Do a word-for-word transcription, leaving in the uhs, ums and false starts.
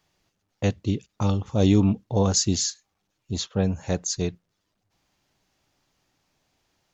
At the Al-Fayoum oasis, his friend had said.